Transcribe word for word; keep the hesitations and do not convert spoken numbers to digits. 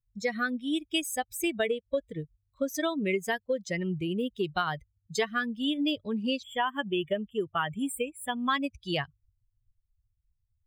जहांगीर के सबसे बड़े पुत्र खुसरो मिर्ज़ा को जन्म देने के बाद जहांगीर ने उन्हें शाह बेगम की उपाधि से सम्मानित किया।